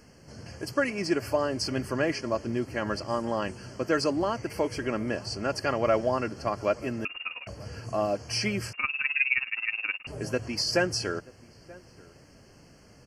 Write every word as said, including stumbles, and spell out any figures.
It's pretty easy to find some information about the new cameras online, but there's a lot that folks are going to miss, and that's kind of what I wanted to talk about in the uh, chief is that the sensor